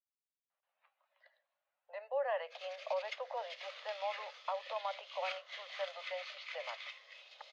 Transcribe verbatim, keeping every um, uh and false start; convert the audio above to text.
Denborarekin hobetuko dituzte modu automatikoan itzultzen duten sistemak.